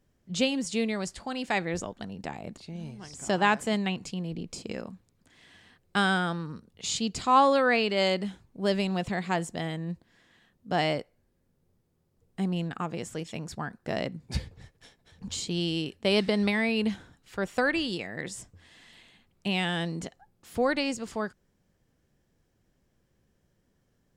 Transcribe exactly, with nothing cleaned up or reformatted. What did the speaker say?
James Junior was twenty-five years old when he died. Jeez. Oh my God. So that's in nineteen eighty-two. Um, she tolerated living with her husband, but I mean, obviously things weren't good. She, they had been married for thirty years, and four days before